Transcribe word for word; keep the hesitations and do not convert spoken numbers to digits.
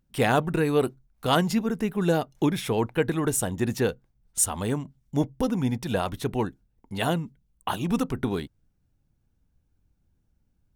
Cab driver കാഞ്ചീപുരത്തേക്കുള്ള ഒരു ഷോർട്ട്കട്ടിലൂടെ സഞ്ചരിച്ച് സമയം മുപ്പത് മിനിറ്റ് ലാഭിച്ചപ്പോൾ ഞാൻ അത്ഭുതപ്പെട്ടുപോയി!